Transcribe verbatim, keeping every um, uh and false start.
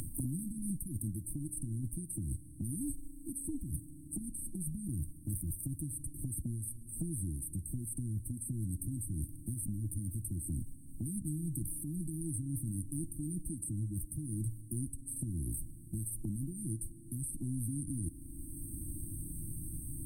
And what are you taking to treat for our future? Well, it's simple. Fetch is better. With the thickest, crispiest, fizziest approach to our future in the country, with no competition. Right now, get five dollars off an eight-dollar pizza with code eight SAVE. That's the number eight, S A V E.